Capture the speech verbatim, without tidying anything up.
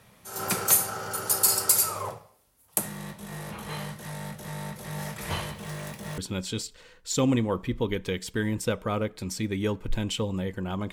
And it's just so many more people get to experience that product and see the yield potential and the agronomics